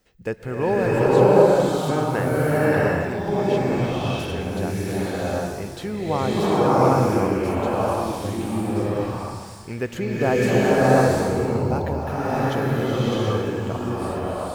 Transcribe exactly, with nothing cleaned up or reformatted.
That parole advisor in two wise in the tree that